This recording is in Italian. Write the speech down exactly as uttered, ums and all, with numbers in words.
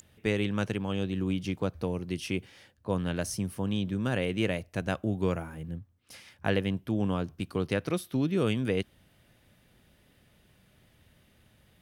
per il matrimonio di Luigi quattordici con la Symphonie du Marais diretta da Ugo Rein. Alle ventuno al Piccolo Teatro Studio invece